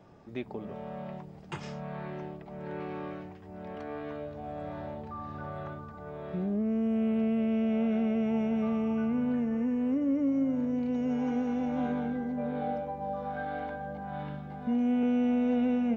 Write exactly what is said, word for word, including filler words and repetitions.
দিয়ে করলো।